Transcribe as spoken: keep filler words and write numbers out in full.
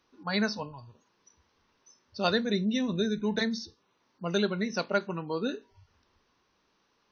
Minus one வந்துடும். So அதே மாதிரி இங்கேயும் வந்து இது டூ டைம்ஸ் மல்டிப்ளை பண்ணி சப்ட்ராக்ட் பண்ணும்போது